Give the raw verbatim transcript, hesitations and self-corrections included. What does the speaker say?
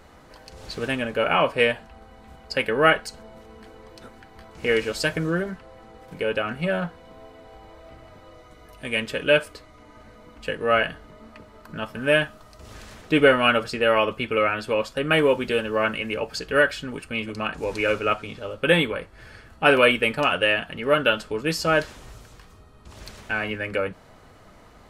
So we're then going to go out of here, take a right. Here is your second room. We go down here. Again, check left, check right. Nothing there. Do bear in mind, obviously, there are other people around as well, so they may well be doing the run in the opposite direction, which means we might well be overlapping each other. But anyway, either way, you then come out of there and you run down towards this side, and you then go in.